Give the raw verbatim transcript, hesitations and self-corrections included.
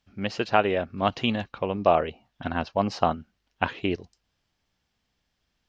Miss Italia Martina Colombari and has one son, Achille.